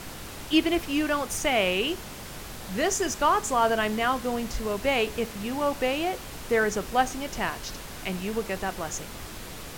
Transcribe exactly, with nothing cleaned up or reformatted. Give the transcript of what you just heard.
Even if you don't say, this is God's law that I'm now going to obey, if you obey it, there is a blessing attached, and you will get that blessing.